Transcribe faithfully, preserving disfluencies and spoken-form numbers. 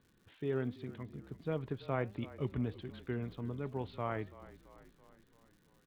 fear instinct on the Conservative side, the openness to experience on the Liberal side.